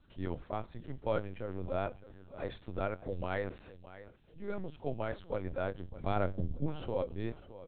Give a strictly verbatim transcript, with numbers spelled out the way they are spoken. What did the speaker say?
que eu faço e que podem te ajudar a estudar com mais, digamos, com mais qualidade para concurso O A B